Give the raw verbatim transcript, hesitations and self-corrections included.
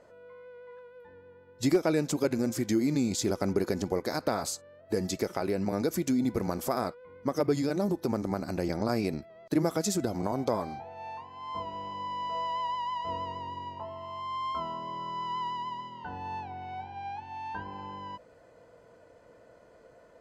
Jika kalian suka dengan video ini, silakan berikan jempol ke atas. Dan jika kalian menganggap video ini bermanfaat, maka bagikanlah untuk teman-teman Anda yang lain. Terima kasih sudah menonton.